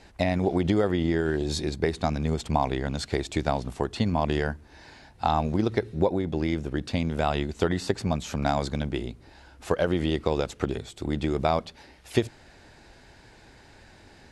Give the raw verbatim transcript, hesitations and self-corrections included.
And what we do every year is, is based on the newest model year, in this case two thousand fourteen model year. Um, we look at what we believe the retained value thirty-six months from now is going to be for every vehicle that's produced. We do about fifty